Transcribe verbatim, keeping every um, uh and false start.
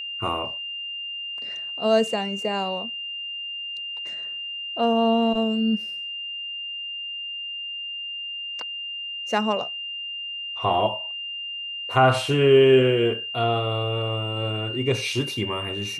好，我想一下哦，嗯，想好了，好，它是呃一个实体吗？还是？